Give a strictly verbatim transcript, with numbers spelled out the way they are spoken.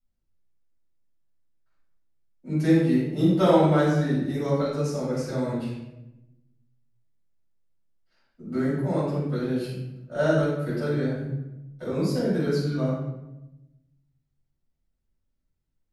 Entendi. Então, mas e, e localização vai ser onde? Do encontro pra gente. É, da confeitaria. Eu não sei o endereço de lá.